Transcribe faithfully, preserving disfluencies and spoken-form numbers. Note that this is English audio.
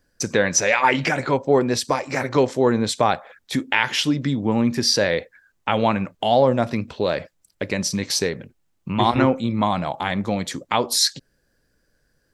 sit there and say, ah, you got to go forward in this spot. You got to go forward in this spot. To actually be willing to say, I want an all or nothing play against Nick Saban. Mano mm-hmm. y mano. I'm going to out